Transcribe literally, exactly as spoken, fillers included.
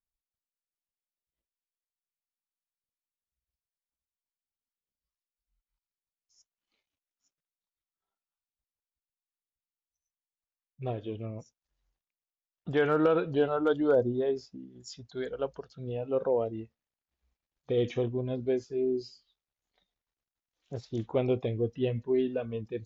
No, yo no, yo no lo, yo no lo ayudaría y si, si tuviera la oportunidad lo robaría. De hecho, algunas veces, así cuando tengo tiempo y la mente